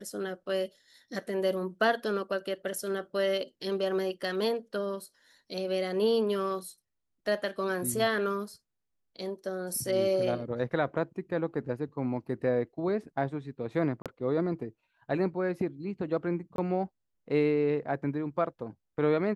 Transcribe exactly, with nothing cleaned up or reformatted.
persona puede atender un parto, no cualquier persona puede enviar medicamentos, eh, ver a niños, tratar con Sí, ancianos. sí, Entonces, claro. Es que la práctica es lo que te hace como que te adecues a sus situaciones, porque obviamente alguien puede decir, listo, yo aprendí cómo eh, atender un parto, pero obviamente